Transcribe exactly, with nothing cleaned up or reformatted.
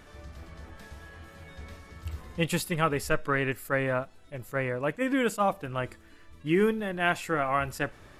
Interesting how they separated Freya and Freyr. Like, they do this often. Like, Yoon and Astra are on sep